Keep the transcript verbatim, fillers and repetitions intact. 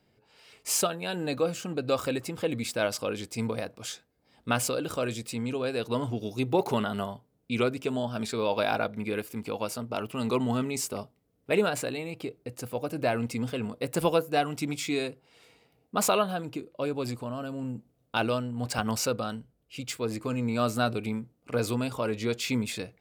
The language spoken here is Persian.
ثانیاً نگاهشون به داخل تیم خیلی بیشتر از خارج تیم باید باشه. مسائل خارج تیمی رو باید اقدام حقوقی بکنن ها. ایرادی که ما همیشه به آقای عرب میگرفتیم که آقا اصلا براتون انگار مهم نیستا، ولی مسئله اینه که اتفاقات درون تیمی خیلی مهم. اتفاقات درون تیمی چیه؟ مثلا همین که آیا بازیکنانمون الان متناسبن، هیچ بازیکنی نیاز نداریم، رزومه خارجی‌ها چی میشه،